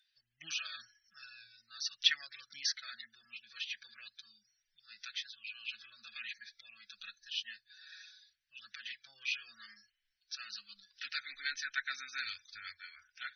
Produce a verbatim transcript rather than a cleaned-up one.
burza nas odcięła od lotniska, nie było możliwości powrotu. No i tak się złożyło, że wylądowaliśmy w polu i to praktycznie, można powiedzieć, położyło nam całe zawody. To ta konkurencja taka za zero, która była, tak?